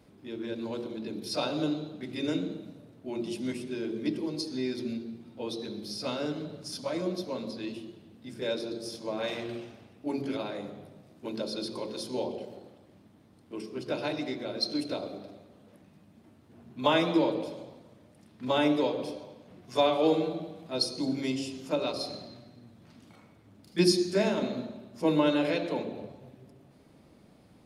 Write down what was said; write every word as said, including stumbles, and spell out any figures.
Wir werden heute mit dem Psalmen beginnen und ich möchte mit uns lesen aus dem Psalm zweiundzwanzig, die Verse zwei und drei. Und das ist Gottes Wort. So spricht der Heilige Geist durch David. Mein Gott, mein Gott, warum hast du mich verlassen? Bist fern von meiner Rettung.